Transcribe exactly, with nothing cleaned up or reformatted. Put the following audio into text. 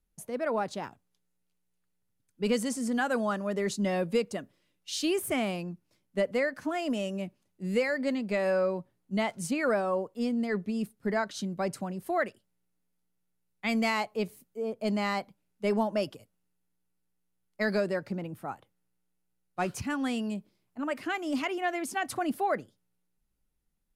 They better watch out, because this is another one where there's no victim. She's saying that they're claiming they're going to go net zero in their beef production by twenty forty, and that if and that they won't make it. Ergo, they're committing fraud by telling. And I'm like, honey, how do you know that it's not twenty forty?